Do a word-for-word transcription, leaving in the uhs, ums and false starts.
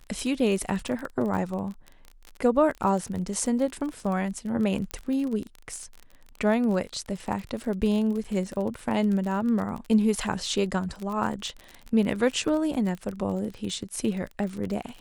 A few days after her arrival, Gilbert Osmond descended from Florence and remained three weeks, during which the fact of her being with his old friend Madame Merle, in whose house she had gone to lodge, made it virtually inevitable that he should see her every day.